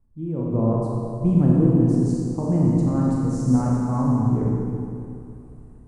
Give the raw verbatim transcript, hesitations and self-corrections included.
Ye, O gods, be my witnesses, how many times this night found me here.